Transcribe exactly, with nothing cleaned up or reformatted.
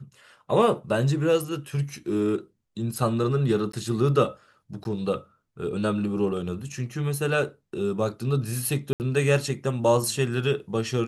Ama bence biraz da Türk e, insanların yaratıcılığı da bu konuda e, önemli bir rol oynadı. Çünkü mesela e, baktığında dizi sektöründe gerçekten bazı şeyleri başarıyor.